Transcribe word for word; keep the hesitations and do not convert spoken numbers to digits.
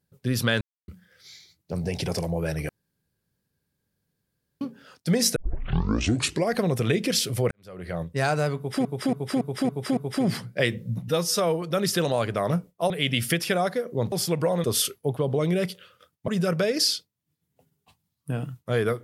dit is mijn team. Dan denk je dat er allemaal weinig aan. Tenminste, er is ook sprake van dat de Lakers voor hem zouden gaan. Ja, dat heb ik ook. Hey, dat zou, dan is het helemaal gedaan. Hè? Al A D fit geraken, want als LeBron, dat is ook wel belangrijk. Maar die daarbij is... Ja. Hey, dat,